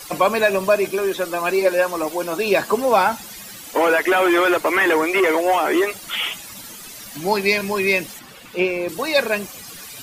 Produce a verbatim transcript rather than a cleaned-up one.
Pamela Lombardi y Claudio Santamaría le damos los buenos días. ¿Cómo va? Hola Claudio, hola Pamela, buen día, ¿cómo va? ¿Bien? Muy bien, muy bien. Eh, voy a arrancar